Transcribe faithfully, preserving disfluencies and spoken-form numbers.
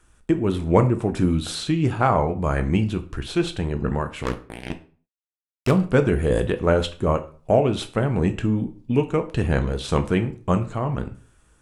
It was wonderful to see how, by means of persisting in remarks like, young Featherhead at last got all his family to look up to him as something uncommon.